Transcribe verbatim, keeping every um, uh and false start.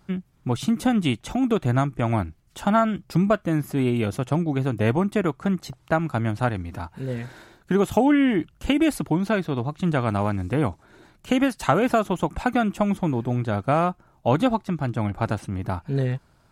뭐 신천지, 청도 대남병원, 천안 줌바댄스에 이어서 전국에서 네 번째로 큰 집단 감염 사례입니다. 네. 그리고 서울 케이비에스 본사에서도 확진자가 나왔는데요. 케이비에스 자회사 소속 파견 청소 노동자가 어제 확진 판정을 받았습니다. 네.